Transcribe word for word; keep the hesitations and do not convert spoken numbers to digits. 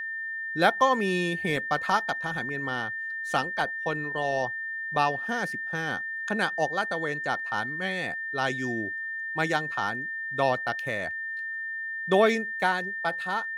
และก็มีเหตุปะทะกับทหารเมียนมาสังกัดพลรเบาห้าสิบห้าขณะออกลาดตระเวนจากฐานแม่ลายูมายังฐานดอตะแคโดยการปะทะ